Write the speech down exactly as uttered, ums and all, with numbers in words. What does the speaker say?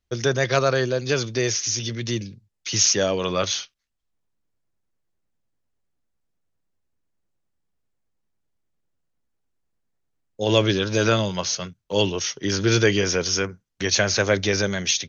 Elde ne kadar eğleneceğiz, bir de eskisi gibi değil. Pis ya buralar. Olabilir, neden olmasın? Olur. İzmir'i de gezeriz hem. Geçen sefer gezememiştik.